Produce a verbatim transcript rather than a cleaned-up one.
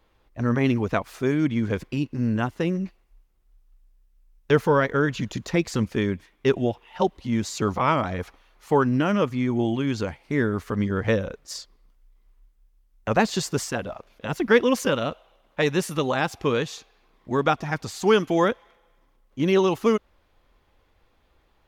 and remaining without food, you have eaten nothing. Therefore, I urge you to take some food. It will help you survive, for none of you will lose a hair from your heads. Now, that's just the setup. That's a great little setup. Hey, this is the last push. We're about to have to swim for it. You need a little food.